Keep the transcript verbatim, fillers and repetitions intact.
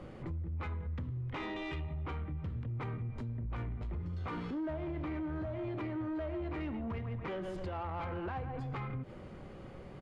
Lady, lady, lady with the starlight.